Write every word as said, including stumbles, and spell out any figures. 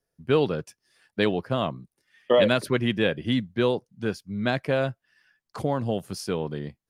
build it, they will come. Right. And that's what he did. He built this mecca cornhole facility